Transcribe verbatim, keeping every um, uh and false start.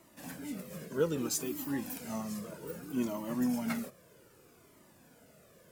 really mistake free. Um, you know, everyone